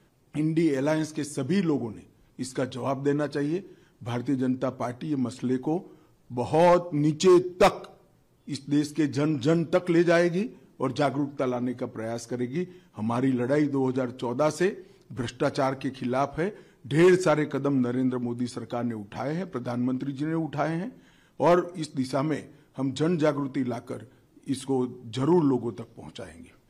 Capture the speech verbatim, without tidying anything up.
INDI alliance के सभी लोगों ने इसका जवाब देना चाहिए। भारतीय जनता पार्टी ये मसले को बहुत नीचे तक, इस देश के जन जन तक ले जाएगी और जागरूकता लाने का प्रयास करेगी। हमारी लड़ाई दो हज़ार चौदह से भ्रष्टाचार के खिलाफ है। ढेर सारे कदम नरेंद्र मोदी सरकार ने उठाए हैं, प्रधानमंत्री जी ने उठाए हैं और इस दिशा में हम जन जागृति लाकर इसको जरूर लोगों तक पहुंचाएंगे।